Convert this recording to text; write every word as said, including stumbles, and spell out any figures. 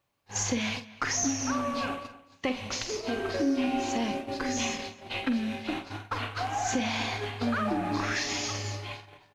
Sex, sex, sex, mm. sex.